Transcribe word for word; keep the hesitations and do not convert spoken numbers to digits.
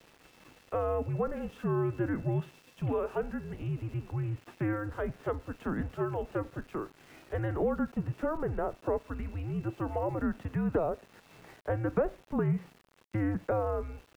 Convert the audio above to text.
Uh, we want to ensure that it roasts to one hundred eighty degrees Fahrenheit temperature, internal temperature. And in order to determine that properly, we need a thermometer to do that. And the best place is, um,